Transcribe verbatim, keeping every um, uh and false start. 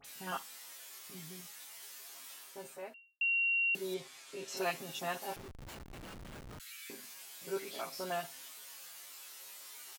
Ja. Mhm. Perfekt. Die jetzt vielleicht nicht schmerzhaft. Wirklich auch so eine